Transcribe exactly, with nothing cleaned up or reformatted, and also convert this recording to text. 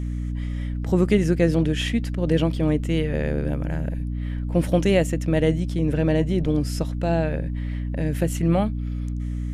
provoquer des occasions de chute pour des gens qui ont été euh, voilà, confrontés à cette maladie qui est une vraie maladie et dont on ne sort pas euh, euh, facilement.